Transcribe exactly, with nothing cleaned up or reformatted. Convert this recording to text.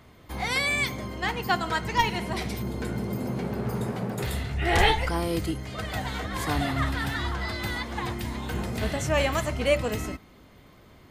えー、何かの間違いです。おかえりさま。私は山崎玲子です。